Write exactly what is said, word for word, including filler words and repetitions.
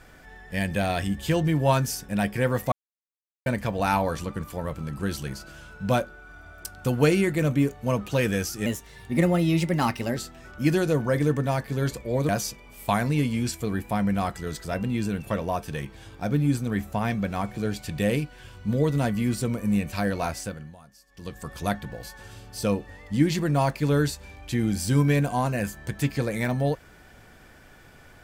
And uh, he killed me once, and I could never find spent a couple hours looking for him up in the Grizzlies. But the way you're going to be want to play this is you're going to want to use your binoculars. Either the regular binoculars or the... Yes, finally a use for the refined binoculars, because I've been using them quite a lot today. I've been using the refined binoculars today more than I've used them in the entire last seven months to look for collectibles. So use your binoculars to zoom in on a particular animal.